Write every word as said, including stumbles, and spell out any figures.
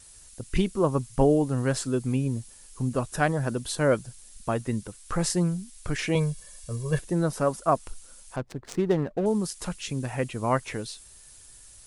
The people of a bold and resolute mien, whom D'Artagnan had observed, by dint of pressing, pushing, and lifting themselves up, had succeeded in almost touching the hedge of archers.